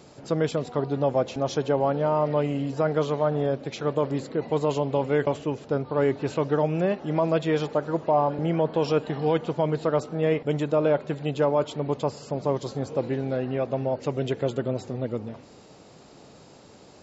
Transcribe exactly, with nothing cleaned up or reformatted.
Co miesiąc koordynować nasze działania, no i zaangażowanie tych środowisk pozarządowych osób w ten projekt jest ogromny i mam nadzieję, że ta grupa, mimo to, że tych uchodźców mamy coraz mniej, będzie dalej aktywnie działać, no bo czasy są cały czas niestabilne i nie wiadomo, co będzie każdego następnego dnia.